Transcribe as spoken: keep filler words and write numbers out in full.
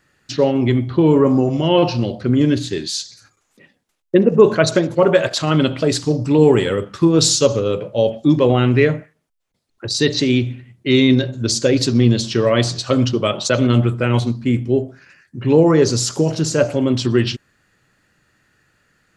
strong in poorer, more marginal communities. In the book, I spent quite a bit of time in a place called Gloria, a poor suburb of Uberlandia, a city in the state of Minas Gerais. It's home to about seven hundred thousand people. Gloria is a squatter settlement originally.